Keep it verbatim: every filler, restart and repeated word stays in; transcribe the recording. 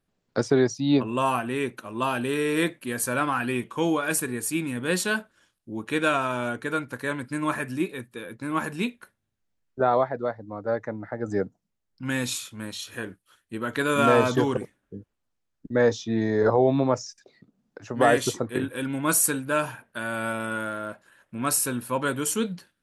آسر ياسين. الله عليك، الله عليك، يا سلام عليك، هو آسر ياسين يا باشا. وكده كده انت كام؟ اتنين واحد ليك، اتنين واحد ليك. لا، واحد واحد، ما ده كان حاجة زيادة. ماشي ماشي حلو. يبقى كده ده ماشي خلاص. دوري. ماشي. هو ممثل. شوف بقى، عايز ماشي، تسأل في ال- ايه؟ الممثل ده آه ممثل في ابيض واسود.